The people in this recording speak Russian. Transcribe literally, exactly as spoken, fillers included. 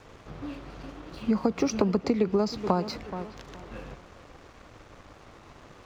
я хочу чтобы ты легла спать